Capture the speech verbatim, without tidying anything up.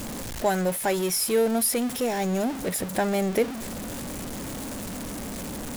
cuando falleció, no sé en qué año exactamente,